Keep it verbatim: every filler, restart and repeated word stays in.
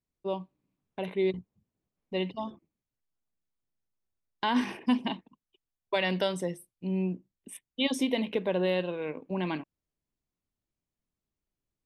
Todo para escribir. ¿Derecho? Ah, bueno, entonces, mm, sí o sí tenés que perder una mano.